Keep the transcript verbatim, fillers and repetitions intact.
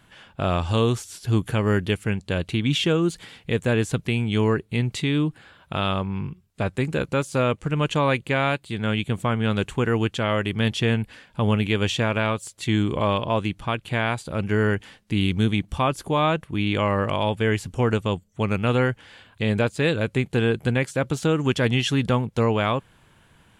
uh, hosts who cover different uh, T V shows. If that is something you're into, um, I think that that's uh, pretty much all I got. You know, you can find me on the Twitter, which I already mentioned. I want to give a shout out to uh, all the podcasts under the Movie Pod Squad. We are all very supportive of one another. And that's it. I think the the next episode, which I usually don't throw out,